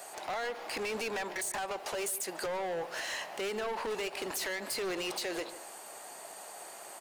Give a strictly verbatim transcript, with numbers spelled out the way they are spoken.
our community members have a place to go. They know who they can turn to in each of the